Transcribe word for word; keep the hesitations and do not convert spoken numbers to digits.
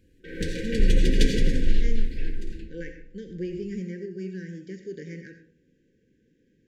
hand like not waving, he never wave lah, he just put the hand up.